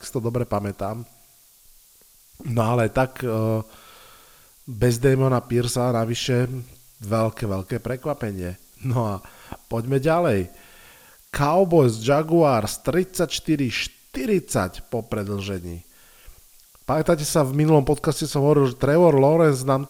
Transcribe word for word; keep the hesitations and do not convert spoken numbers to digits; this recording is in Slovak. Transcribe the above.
si to dobre pamätám. No ale tak bez Damona Pearsa navyše veľké, veľké prekvapenie. No a poďme ďalej. Cowboys Jaguars tridsaťštyri štyridsať po predĺžení. Pamätáte sa, v minulom podcaste som hovoril, že Trevor Lawrence nám